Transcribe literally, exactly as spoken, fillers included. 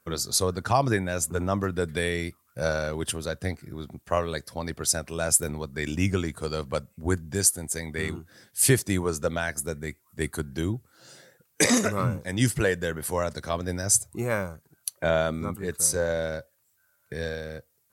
what is it? So the Condé Nast, the number that they, uh, which was, I think it was probably like twenty percent less than what they legally could have, but with distancing, they mm. fifty was the max that they, they could do. Right. And you've played there before at the Condé Nast? Yeah. Um, it's, uh, uh,